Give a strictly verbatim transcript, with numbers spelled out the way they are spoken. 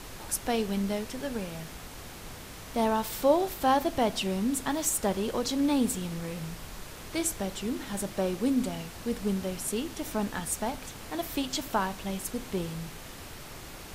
Box bay window to the rear. There are four further bedrooms and a study or gymnasium room. This bedroom has a bay window with window seat to front aspect and a feature fireplace with beam.